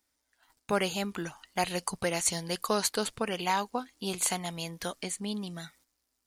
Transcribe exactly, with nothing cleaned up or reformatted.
Por ejemplo, la recuperación de costos por el agua y el saneamiento es mínima.